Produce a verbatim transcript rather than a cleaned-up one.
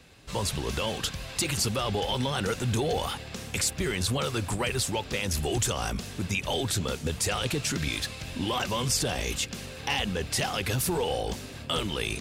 Most people don't. Tickets available online are at the door. Experience one of the greatest rock bands of all time with the ultimate Metallica tribute, live on stage. Add Metallica for all, only